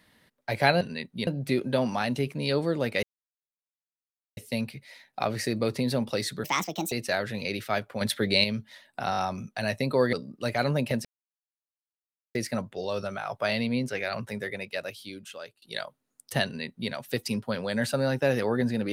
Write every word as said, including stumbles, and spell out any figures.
I kinda, you know, do don't mind taking the over, like, I I think, obviously, both teams don't play super fast, but Kent State's averaging eighty-five points per game, um, and I think Oregon like, I don't think Kent State's gonna blow them out by any means, like, I don't think they're gonna get a huge, like, you know, ten, you know, fifteen-point win or something like that. I think Oregon's gonna be